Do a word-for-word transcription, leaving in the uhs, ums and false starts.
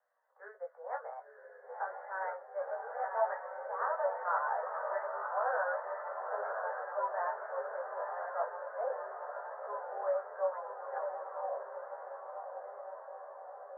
through the gamut of times that and even at moments sabotage where you were so that you could go back to a place that you felt safe to avoid going, you know, home.